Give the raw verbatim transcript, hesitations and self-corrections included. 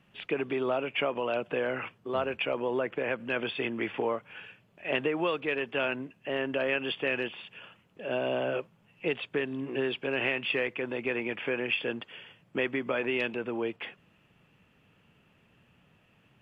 It's going to be a lot of trouble out there, a lot of trouble like they have never seen before. And they will get it done. And I understand it's uh, it's been there's been a handshake, and they're getting it finished, and maybe by the end of the week.